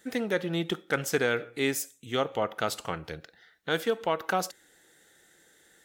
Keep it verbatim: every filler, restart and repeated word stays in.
One thing that you need to consider is your podcast content. Now, if your podcast